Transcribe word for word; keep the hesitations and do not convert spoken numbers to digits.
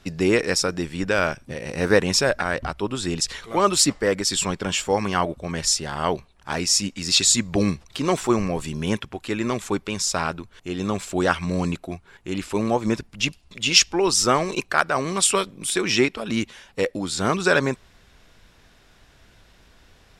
e dê essa devida é, reverência a, a todos eles. Claro. Quando se pega esse som e transforma em algo comercial, aí se, existe esse boom, que não foi um movimento, porque ele não foi pensado, ele não foi harmônico, ele foi um movimento de, de explosão e cada um na sua, no seu jeito ali, é, usando os elementos